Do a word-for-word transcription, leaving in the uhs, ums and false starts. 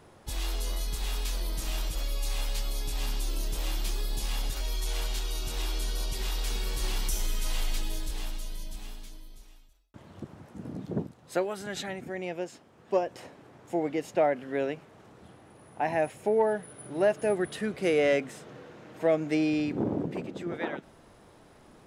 So it wasn't a shiny for any of us, but before we get started really, I have four leftover two K eggs from the Pikachu event.